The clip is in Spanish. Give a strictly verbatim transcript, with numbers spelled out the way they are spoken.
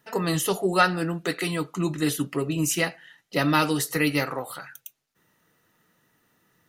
Comenzó jugando en un pequeño club de su provincia llamado Estrella Roja.